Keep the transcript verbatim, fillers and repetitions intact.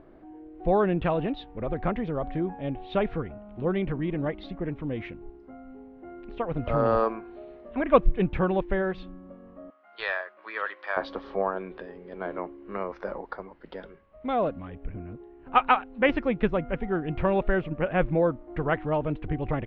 foreign intelligence, what other countries are up to, and ciphering, learning to read and write secret information. Let's start with internal. Um, I'm going to go with internal affairs. Yeah, we already passed a foreign thing, and I don't know if that will come up again. Well, it might, but who knows. Uh, uh, basically, because like I figure internal affairs have more direct relevance to people trying to